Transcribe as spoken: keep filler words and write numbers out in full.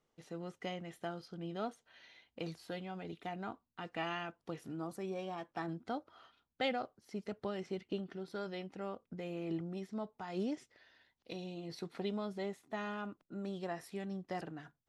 que se busca en Estados Unidos, el sueño americano. Acá, pues, no se llega a tanto, pero sí te puedo decir que incluso dentro del mismo país, eh, sufrimos de esta migración interna.